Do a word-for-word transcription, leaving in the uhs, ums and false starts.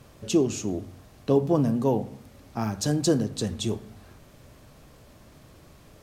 救赎都不能够啊真正的拯救。